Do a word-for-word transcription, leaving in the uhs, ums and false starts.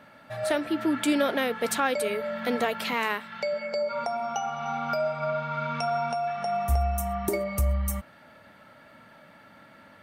Some people do not know, but I do, and I care.